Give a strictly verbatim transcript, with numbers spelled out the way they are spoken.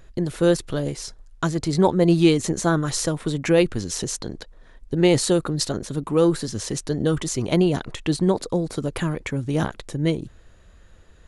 In the first place, as it is not many years since I myself was a draper's assistant, the mere circumstance of a grocer's assistant noticing any act does not alter the character of the act to me.